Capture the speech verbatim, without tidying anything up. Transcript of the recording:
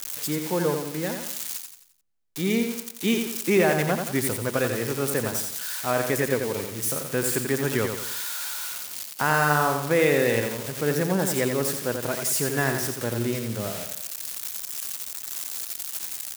aquí de Colombia. Y, y, y de Anima. Listo, me parece, esos dos temas. A ver qué se te ocurre, ¿listo? Entonces empiezo yo. A ver, empecemos así, algo súper tradicional, súper lindo.